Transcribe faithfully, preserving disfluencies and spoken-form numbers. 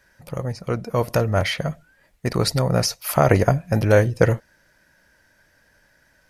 Province of Dalmatia, it was known as Faria and later